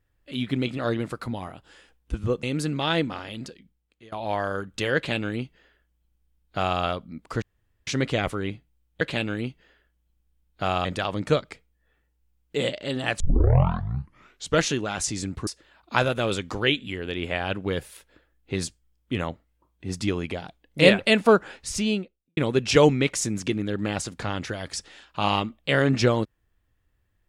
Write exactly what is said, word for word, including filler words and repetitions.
You can make an argument for Kamara. The, the names in my mind are Derrick Henry, uh, Christian McCaffrey, Derrick Henry, uh, and Dalvin Cook. And that's especially last season. I thought that was a great year that he had with his, you know, his deal he got. And yeah. and for seeing, you know, the Joe Mixons getting their massive contracts, um, Aaron Jones,